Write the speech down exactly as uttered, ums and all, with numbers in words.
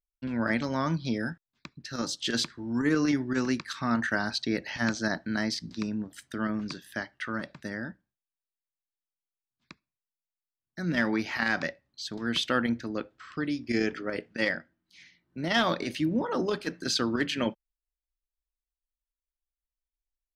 right along here until it's just really, really contrasty. It has that nice Game of Thrones effect right there. And there we have it. So we're starting to look pretty good right there. Now, if you want to look at this original